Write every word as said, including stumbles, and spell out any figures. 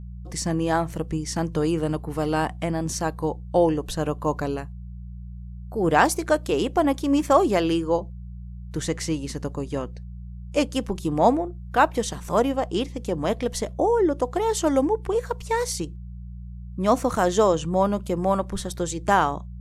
ρώτησαν οι άνθρωποι σαν το είδαν να κουβαλά έναν σάκο όλο ψαροκόκαλα. «Κουράστηκα και είπα να κοιμηθώ για λίγο», τους εξήγησε το κογιότ. «Εκεί που κοιμόμουν, κάποιος αθόρυβα ήρθε και μου έκλεψε όλο το κρέας ολομού που είχα πιάσει. Νιώθω χαζός μόνο και μόνο που σας το ζητάω.